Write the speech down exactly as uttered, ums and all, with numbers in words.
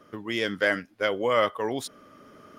reinvent their work are also